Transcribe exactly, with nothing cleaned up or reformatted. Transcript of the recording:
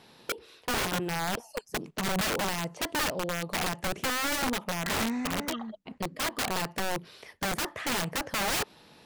Mà nó sử dụng toàn bộ là chất liệu gọi là từ thiên nhiên hoặc là à. từ các gọi là từ từ rác thải các thứ.